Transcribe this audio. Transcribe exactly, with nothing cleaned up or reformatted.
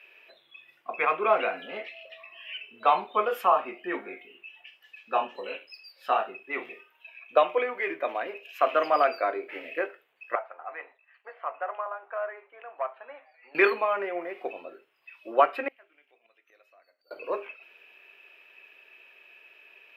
අපි හඳුනාගන්නේ ගම්පොළ සාහිත්‍ය යුගය කියලා. ගම්පොළ සාහිත්‍ය යුගය. ගම්පොළ යුගයේදී තමයි සද්ධර්මාලංකාරය කියන එක රචනා වෙන්නේ. මේ සද්ධර්මාලංකාරය කියන වචනේ නිර්මාණය වුණේ කොහොමද? වචනේ හැදුනේ කොහොමද කියලා සාකච්ඡා කරොත්